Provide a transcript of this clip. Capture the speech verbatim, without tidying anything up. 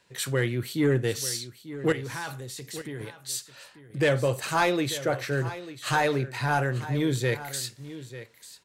where you hear this, where you, hear where this, you have this experience. Have this experience. They're both highly They're structured, both highly, structured, highly patterned highly musics, patterned musics